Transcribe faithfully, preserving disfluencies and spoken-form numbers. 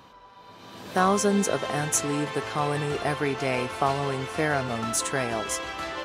Thousands of ants leave the colony every day following pheromones trails.